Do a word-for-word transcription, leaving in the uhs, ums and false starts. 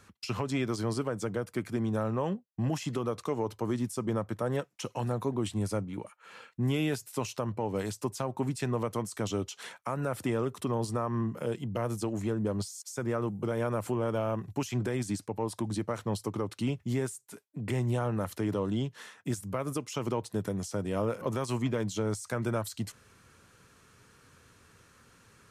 przychodzi jej rozwiązywać zagadkę kryminalną, musi dodatkowo odpowiedzieć sobie na pytanie, czy ona kogoś nie zabiła. Nie jest to sztampowe, jest to całkowicie nowatorska rzecz. Anna Friel, którą znam i bardzo uwielbiam z serialu Briana Fullera Pushing Daisies po polsku, gdzie pachną stokrotki, jest genialna w tej roli. Jest bardzo przewrotny ten serial. Od razu widać, że skandynawski